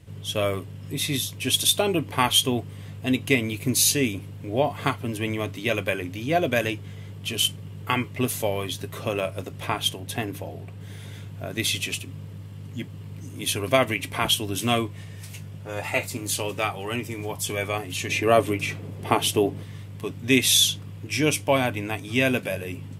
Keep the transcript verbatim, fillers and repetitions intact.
So this is just a standard pastel, and again you can see what happens when you add the yellow belly. The yellow belly just amplifies the colour of the pastel tenfold. Uh, this is just your, your sort of average pastel. There's no uh, het inside that or anything whatsoever. It's just your average pastel. But this, just by adding that yellow belly,